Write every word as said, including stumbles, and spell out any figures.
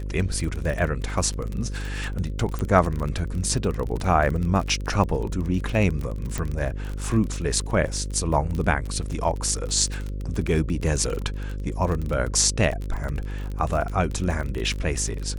in pursuit of their errant husbands, and it took the government a considerable time and much trouble to reclaim them from their fruitless quests along the banks of the Oxus, the Gobi Desert, the Orenburg Steppe, and other outlandish places.